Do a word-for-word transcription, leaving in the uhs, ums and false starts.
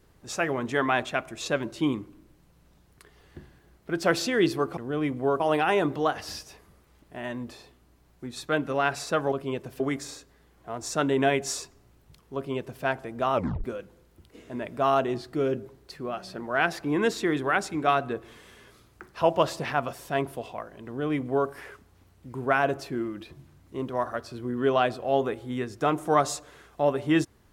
The second one, Jeremiah chapter seventeen. But it's our series we're really work, calling I Am Blessed. And we've spent the last several looking at the weeks on Sunday nights, looking at the fact that God is good and that God is good to us. And we're asking, in this series, we're asking God to help us to have a thankful heart and to really work gratitude into our hearts as we realize all that He has done for us, all that He is.